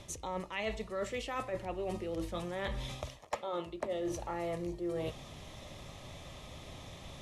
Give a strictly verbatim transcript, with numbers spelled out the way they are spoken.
Um, I have to grocery shop. I probably won't be able to film that um, because I am doing